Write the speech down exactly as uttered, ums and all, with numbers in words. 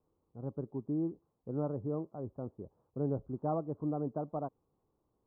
a repercutir en una región a distancia. Bueno, y nos explicaba que es fundamental para